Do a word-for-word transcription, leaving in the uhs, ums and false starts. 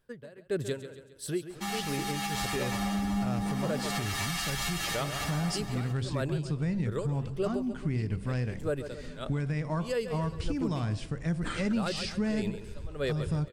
The Director General, Sri uh, from our students are teaching a class at the University of Pennsylvania called Uncreative Writing, where they are, are penalized for every any shred of uh,